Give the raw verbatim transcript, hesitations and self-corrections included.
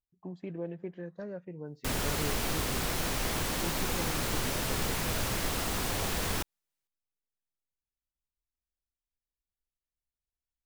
To seat benefit रहता है या फिर वन सीट, अरे थ्री सीट, टू सीट या वन सीट रहता है इसमें।